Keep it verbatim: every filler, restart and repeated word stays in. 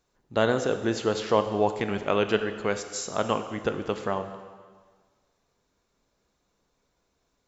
Diners at Bliss Restaurant who walk in with allergen requests are not greeted with a frown.